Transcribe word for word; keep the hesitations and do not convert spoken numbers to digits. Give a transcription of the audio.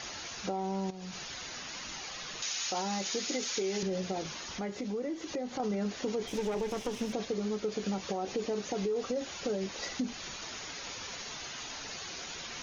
Bah. Ah, que tristeza, hein, Bárbara? Mas segura esse pensamento que eu vou te ligar, daqui a pouquinho tá chegando uma pessoa aqui na porta e eu quero saber o restante.